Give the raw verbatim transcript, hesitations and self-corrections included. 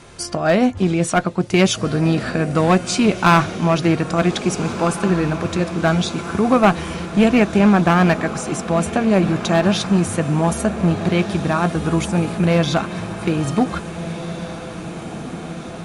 stoje ili je svakako teško do njih doći, a možda i retorički smo ih postavili na početku današnjih krugova, jer je tema dana, kako se ispostavlja, jučerašnji sedmosatni prekid rada društvenih mreža Facebook,